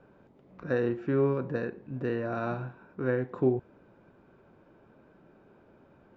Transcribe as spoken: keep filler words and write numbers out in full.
I feel that they are very cool